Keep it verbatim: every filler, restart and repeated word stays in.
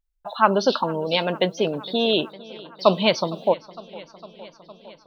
ความรู้สึกของหนูเนี่ยมันเป็นสิ่งที่สมเหตุสมผล